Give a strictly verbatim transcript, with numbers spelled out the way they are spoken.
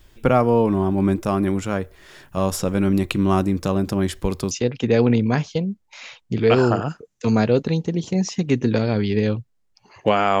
Bravo, no a momentálne už aj uh, sa venujem nejakým mladým talentovým športom. Que te haga una imagen y luego Ajá. tomar otra inteligencia que te lo haga video. Wow.